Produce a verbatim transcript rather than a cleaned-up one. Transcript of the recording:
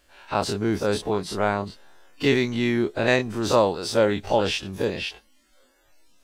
how to move those points around, giving you an end result that's very polished and finished.